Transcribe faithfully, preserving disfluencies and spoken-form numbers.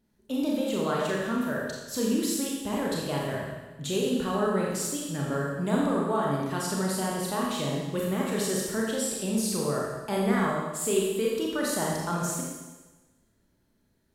Individualize your comfort so you sleep better together. J D Power ranked Sleep Number number one in customer satisfaction with mattresses purchased in-store. And now, save fifty percent on the sleep.